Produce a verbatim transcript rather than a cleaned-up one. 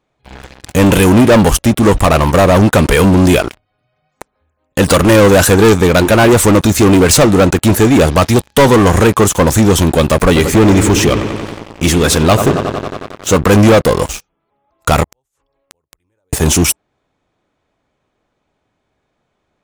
en reunir ambos títulos para nombrar a un campeón mundial. El torneo de ajedrez de Gran Canaria fue noticia universal durante quince días, batió todos los récords conocidos en cuanto a proyección y difusión, y su desenlace sorprendió a todos. Karpov, por primera vez en sus